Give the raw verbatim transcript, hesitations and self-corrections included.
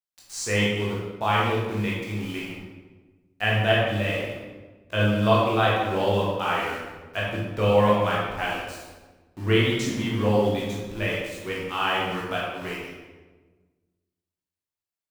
Same with the final connecting link, and that lay, a log-like roll of iron, at the door of my palace, ready to be rolled into place when I were but ready.